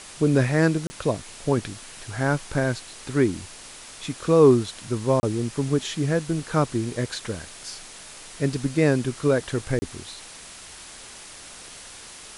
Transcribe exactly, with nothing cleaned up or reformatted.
When the hand of the clock pointed to half-past three, she closed the volume from which she had been copying extracts, and began to collect her papers.